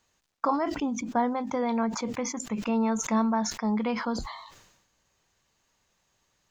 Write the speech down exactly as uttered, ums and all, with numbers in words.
Come principalmente de noche peces pequeños, gambas, cangrejos,